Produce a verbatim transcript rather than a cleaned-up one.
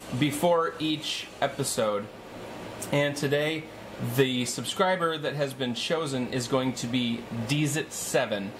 before each episode. And today, the subscriber that has been chosen is going to be Deezit seven.